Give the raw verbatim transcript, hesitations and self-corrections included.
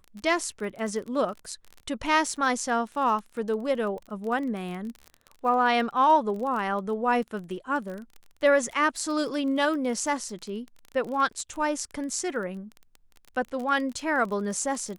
desperate as it looks, to pass myself off for the widow of one man, while I am all the while the wife of the other, there is absolutely no necessity that wants twice considering, but the one terrible necessity